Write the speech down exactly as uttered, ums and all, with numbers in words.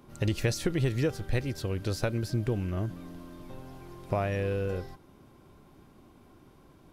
Ja, die Quest führt mich jetzt wieder zu Patty zurück. Das ist halt ein bisschen dumm, ne? Weil...